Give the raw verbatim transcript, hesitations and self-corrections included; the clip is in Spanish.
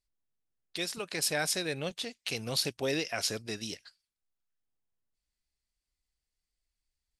¿Qué es lo que se hace de noche que no se puede hacer de día?